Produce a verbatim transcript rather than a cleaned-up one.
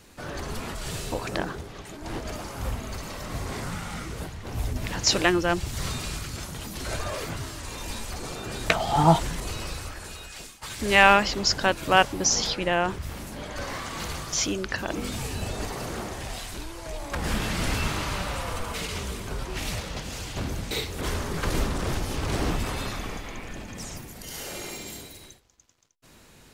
Hoch da. Hat zu langsam. Oh. Ja, ich muss gerade warten, bis ich wieder ziehen kann.